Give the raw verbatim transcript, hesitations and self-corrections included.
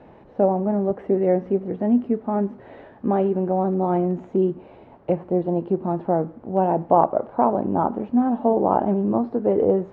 So I'm going to look through there and see if there's any coupons. I might even go online and see if there's any coupons for what I bought, but probably not. There's not a whole lot. I mean, most of it is